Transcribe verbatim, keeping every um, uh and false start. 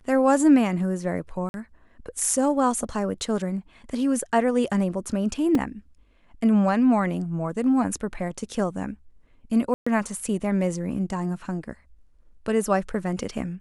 There was a man who was very poor, but so well supplied with children that he was utterly unable to maintain them, and one morning more than once prepared to kill them, in order not to see their misery in dying of hunger. But his wife prevented him.